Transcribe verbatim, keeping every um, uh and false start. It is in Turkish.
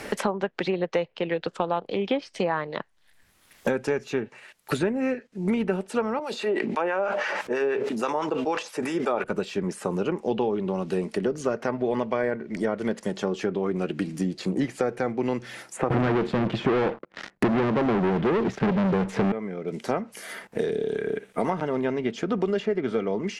tanıdık biriyle denk geliyordu falan. İlginçti yani. Evet evet şey. Kuzeni miydi hatırlamıyorum ama şey bayağı e, zamanda borç istediği bir arkadaşıymış sanırım. O da oyunda ona denk geliyordu. Zaten bu ona bayağı yardım etmeye çalışıyordu oyunları bildiği için. İlk zaten bunun safına geçen kişi o dediğim adam oluyordu. İsmini ben de hatırlamıyorum tam. E, ama hani onun yanına geçiyordu. Bunda şey de güzel olmuş.